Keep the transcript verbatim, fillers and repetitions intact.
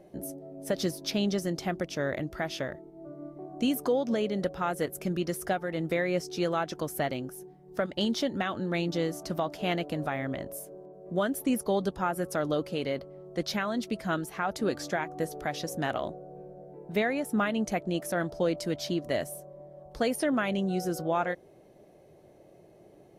such as changes in temperature and pressure. These gold-laden deposits can be discovered in various geological settings, from ancient mountain ranges to volcanic environments. Once these gold deposits are located, the challenge becomes how to extract this precious metal. Various mining techniques are employed to achieve this. Placer mining uses water